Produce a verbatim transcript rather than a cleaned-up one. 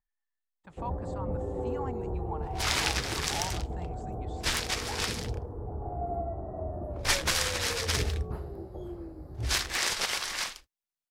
to focus on the feeling that you want to have, all the things that you see.